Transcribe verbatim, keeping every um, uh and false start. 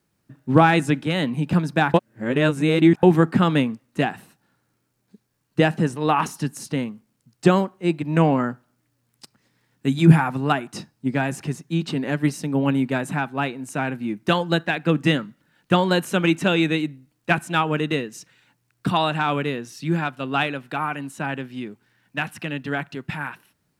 rise again. He comes back, overcoming death. Death has lost its sting. Don't ignore that you have light, you guys, because each and every single one of you guys have light inside of you. Don't let that go dim. Don't let somebody tell you that you, that's not what it is. Call it how it is. You have the light of God inside of you. That's going to direct your path.